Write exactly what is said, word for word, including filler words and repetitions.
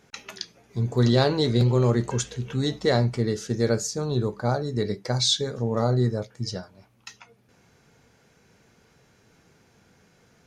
In quegli anni vengono ricostituite anche le federazioni locali delle casse rurali ed artigiane.